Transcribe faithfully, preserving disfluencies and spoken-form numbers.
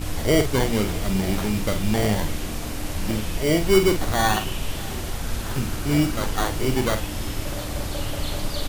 also was amazing, but more. The over-the-top, complete, like how over the